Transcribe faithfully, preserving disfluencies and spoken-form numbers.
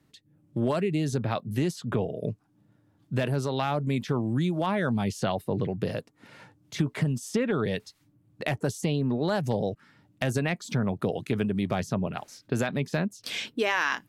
what it is about this goal that has allowed me to rewire myself a little bit to consider it at the same level as an external goal given to me by someone else. Does that make sense? Yeah.